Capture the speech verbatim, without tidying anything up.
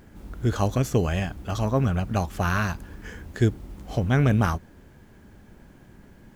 คือเขาก็สวยอ่ะแล้วเขาก็เหมือนแบบดอกฟ้าคือผมแม่งเหมือนหมา